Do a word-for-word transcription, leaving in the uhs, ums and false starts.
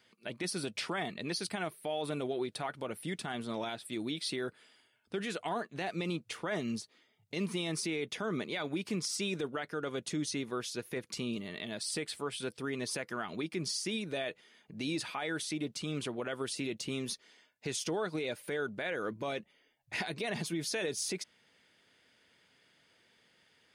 Like, this is a trend. And this is kind of falls into what we've talked about a few times in the last few weeks here. There just aren't that many trends in the N C double A tournament. Yeah, we can see the record of a two seed versus a fifteen and, and a six versus a three in the second round. We can see that these higher seeded teams or whatever seeded teams historically have fared better. But again, as we've said, it's six.